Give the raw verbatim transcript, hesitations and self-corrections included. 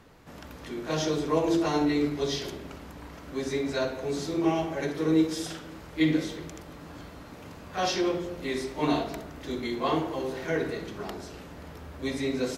to Casio's long-standing position within the consumer electronics industry. Casio is honored to be one of the heritage brands within the